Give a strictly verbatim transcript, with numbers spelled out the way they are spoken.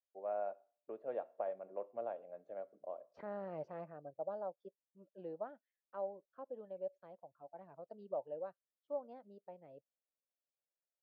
ดูว่ารูทที่เราอยากไปมันลดเมื่อไหร่อย่างนั้นใช่ไหมคุณออยใช่ใช่ค่ะเหมือนกับว่าเราคิดหรือว่าเอาเข้าไปดูในเว็บไซต์ของเขาก็ได้ค่ะเขาจะมีบอกเลยว่าช่วงเนี้ยมีไปไหน